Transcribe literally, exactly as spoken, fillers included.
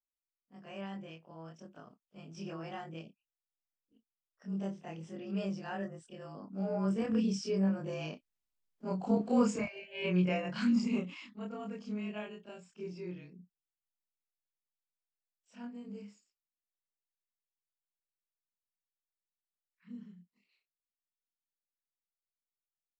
なんか選んで、こう、ちょっと、ね、授業を選んで、組み立てたりするイメージがあるんですけど、もう全部必修なので、もう高校生みたいな感じで、まとまと決められたスケジュール。さんねんです。